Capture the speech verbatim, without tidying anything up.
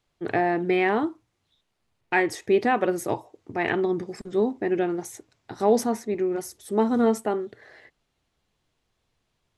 äh, mehr als später, aber das ist auch bei anderen Berufen so. Wenn du dann das raus hast, wie du das zu machen hast, dann